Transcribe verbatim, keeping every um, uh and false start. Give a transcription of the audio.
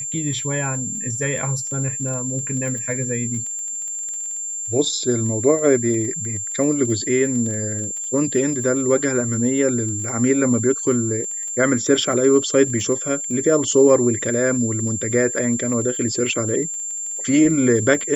احكي لي شوية عن ازاي اصلا احنا ممكن نعمل حاجة زي دي. بص، الموضوع بي- بيتكون لجزئين. فرونت اند ده الواجهه الاماميه للعميل لما بيدخل يعمل سيرش على اي ويب سايت بيشوفها، اللي فيها الصور والكلام والمنتجات ايا كان هو داخل يسيرش على ايه. في الباك